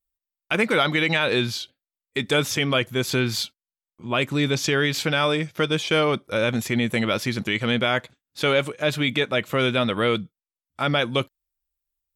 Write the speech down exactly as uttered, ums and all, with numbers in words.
I think what I'm getting at is it does seem like this is likely the series finale for this show. I haven't seen anything about season three coming back. So if, as we get like further down the road, I might look